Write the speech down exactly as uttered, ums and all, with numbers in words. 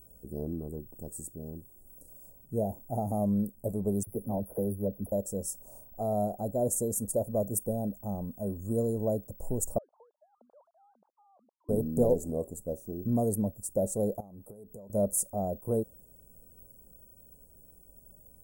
Again, another Texas band. Yeah, um, everybody's getting all crazy up in Texas. Uh, I gotta say some stuff about this band. Um, I really like the post-hardcore. Great build. Mother's Milk especially. Mother's Milk especially. Um, great build-ups. Uh, great.